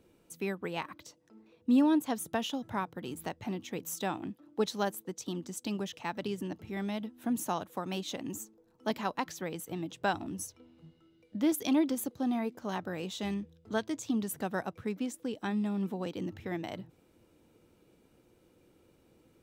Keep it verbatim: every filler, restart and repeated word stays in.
sphere react. Muons have special properties that penetrate stone, which lets the team distinguish cavities in the pyramid from solid formations, like how X-rays image bones. This interdisciplinary collaboration let the team discover a previously unknown void in the pyramid.